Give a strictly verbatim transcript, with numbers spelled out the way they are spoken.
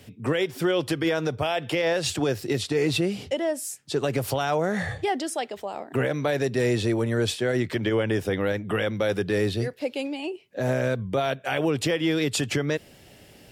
Great thrill to be on the podcast with It's Daisy. It is. Is it like a flower? Yeah, just like a flower. Graham by the daisy. When you're a star, you can do anything, right? Graham by the daisy. You're picking me? Uh, but I will tell you, it's a tremendous...